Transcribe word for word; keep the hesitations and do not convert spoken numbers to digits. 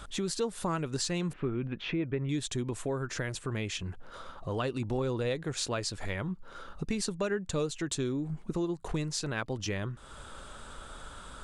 She was still fond of the same food that she had been used to before her transformation. A lightly boiled egg or slice of ham, a piece of buttered toast or two, with a little quince and apple jam.